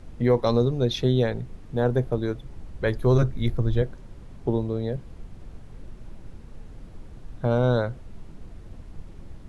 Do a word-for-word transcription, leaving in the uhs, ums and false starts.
Yok anladım da şey yani. Nerede kalıyordu? Belki o da yıkılacak. Bulunduğun yer. Ha.